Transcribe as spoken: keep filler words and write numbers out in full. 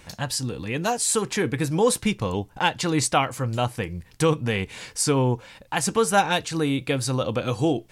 Absolutely. And that's so true, because most people actually start from nothing, don't they? So I suppose that actually gives a little bit of hope